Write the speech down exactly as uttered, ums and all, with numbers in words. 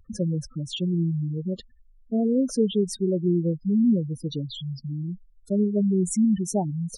someone's question and hear it. While all subjects will agree with many of the suggestions made, some of them may seem to some